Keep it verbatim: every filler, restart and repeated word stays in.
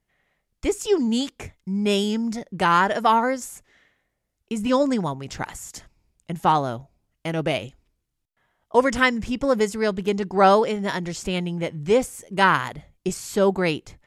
This unique named God of ours is the only one we trust and follow and obey. Over time, the people of Israel begin to grow in the understanding that this God is so great